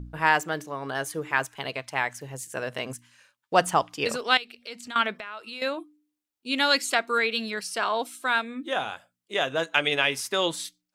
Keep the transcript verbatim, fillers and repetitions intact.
who has mental illness, who has panic attacks, who has these other things. What's helped you? Is it like it's not about you? You know, like separating yourself from... Yeah. Yeah. That, I mean, I still